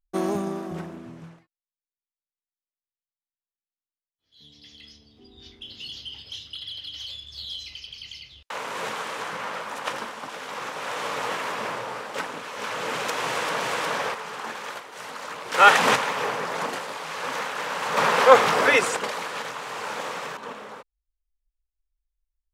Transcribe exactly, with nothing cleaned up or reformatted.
Ah. Oh, please.